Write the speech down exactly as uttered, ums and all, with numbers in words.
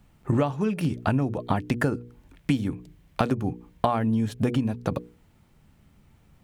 ꯔꯥꯍꯨꯜꯒꯤ ꯑꯅꯧꯕ ꯑꯥꯔꯇꯤꯀꯜ ꯄꯤꯌꯨ, ꯑꯗꯨꯕꯨ ꯑꯥꯔ ꯅ꯭ꯌꯨꯁꯗꯒꯤ ꯅꯠꯇꯕ꯫